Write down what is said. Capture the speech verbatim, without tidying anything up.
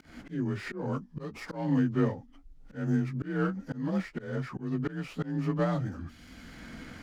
He was short but strongly built, and his beard and mustache were the biggest things about him.